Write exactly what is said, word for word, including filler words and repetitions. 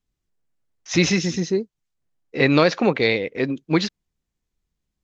Sí, sí, sí, sí, sí. Eh, no es como que en muchas